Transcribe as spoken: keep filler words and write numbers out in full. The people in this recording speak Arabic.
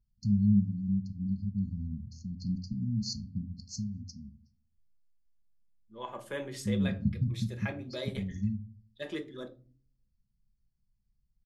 طالما بدأنا هذا الهواء فتلتئم ساعة ساعة اللي هو حرفيا مش سايب لك، مش تتحجج باي حاجه. شكل التمر-